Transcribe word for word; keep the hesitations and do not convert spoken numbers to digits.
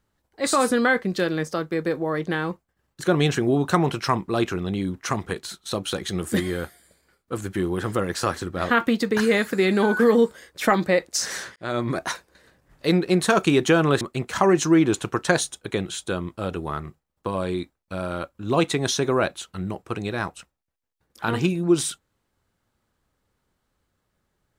If I was an American journalist, I'd be a bit worried now. It's going to be interesting. Well, we'll come on to Trump later in the new trumpet subsection of the uh, of the Bugle, which I'm very excited about. Happy to be here for the inaugural trumpet. Um, in in Turkey, a journalist encouraged readers to protest against um, Erdogan by uh, lighting a cigarette and not putting it out. And he was